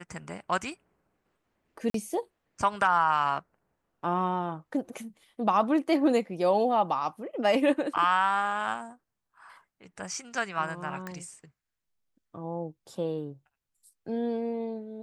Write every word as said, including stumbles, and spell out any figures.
텐데. 어디? 그리스? 정답. 아, 그, 그, 마블 때문에 그 영화 마블? 막 이러면서. 아, 일단 신전이 많은 나라 아, 그리스. 오케이. 음,